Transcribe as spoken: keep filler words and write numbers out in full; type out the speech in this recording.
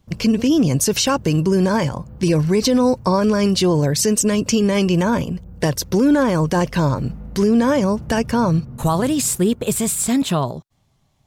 Convenience of shopping Blue Nile, the original online jeweler since nineteen ninety-nine. That's Blue Nile dot com. Blue Nile dot com. Quality sleep is essential.